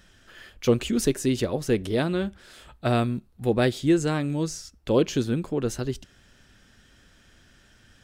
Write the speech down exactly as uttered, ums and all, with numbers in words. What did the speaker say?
John Cusack sehe ich ja auch sehr gerne. Ähm, wobei ich hier sagen muss, deutsche Synchro, das hatte ich